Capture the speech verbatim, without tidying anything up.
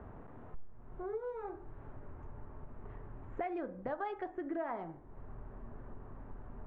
салют давай ка сыграем